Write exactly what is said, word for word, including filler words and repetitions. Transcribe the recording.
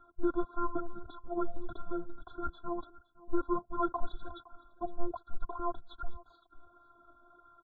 Never found my feet or anything to move in the churchyard. Never, when I crossed it, or walked through the crowded streets.